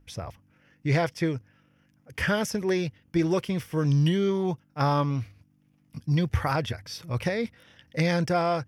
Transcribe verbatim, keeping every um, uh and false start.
yourself. You have to constantly be looking for new, um, new projects. Okay. And, uh,